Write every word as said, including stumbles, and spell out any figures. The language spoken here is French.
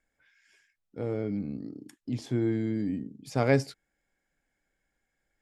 Hem, il se ça reste